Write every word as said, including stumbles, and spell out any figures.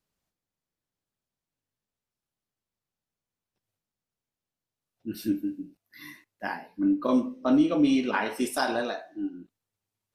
ได้มันก็ตอนนี้ก็มีหลายซีซั่นแล้วแหละอืม